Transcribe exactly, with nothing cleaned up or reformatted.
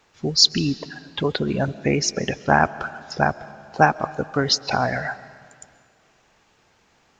Full speed, totally unfazed by the flap, flap, flap of the burst tire.